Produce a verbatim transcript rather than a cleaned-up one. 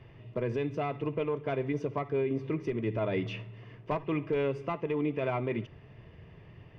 Prezența trupelor care vin să facă instrucție militară aici. Faptul că Statele Unite ale Americii